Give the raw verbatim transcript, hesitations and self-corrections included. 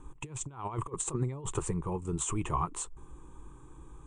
Just now I've got something else to think of than sweethearts.